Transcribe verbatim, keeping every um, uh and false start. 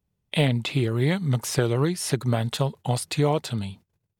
Anterior maxillary segmental osteotomy.